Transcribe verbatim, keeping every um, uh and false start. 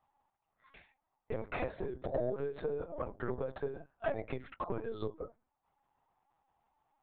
Im Kessel brodelte und blubberte eine giftgrüne Suppe.